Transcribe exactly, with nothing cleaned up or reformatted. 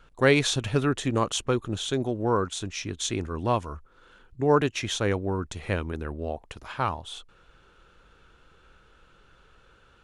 Grace had hitherto not spoken a single word since she had seen her lover, nor did she say a word to him in their walk to the house.